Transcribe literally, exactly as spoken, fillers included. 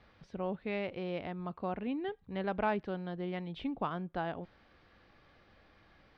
Stroke e Emma Corrin. Nella Brighton degli anni cinquanta